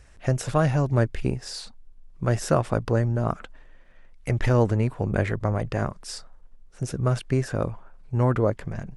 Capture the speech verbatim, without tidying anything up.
Hence if I held my peace, myself I blame not, impelled in equal measure by my doubts, since it must be so, nor do I commend.